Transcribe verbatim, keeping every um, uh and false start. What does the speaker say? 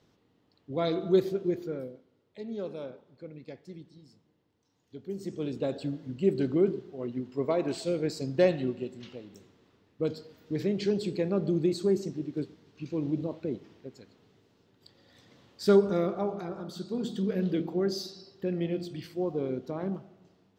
While with, with uh, any other economic activities, the principle is that you, you give the good or you provide a service and then you're getting paid. But with insurance, you cannot do this way simply because people would not pay. That's it. So uh, I'm supposed to end the course ten minutes before the time.